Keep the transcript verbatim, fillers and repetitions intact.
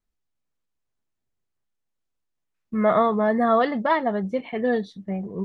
ما اه ما انا هقولك بقى على بديل حلو للشوفان.